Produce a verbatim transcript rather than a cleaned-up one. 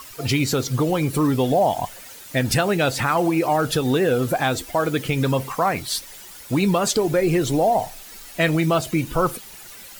Jesus going through the law and telling us how we are to live as part of the kingdom of Christ. We must obey his law, and we must be perfect.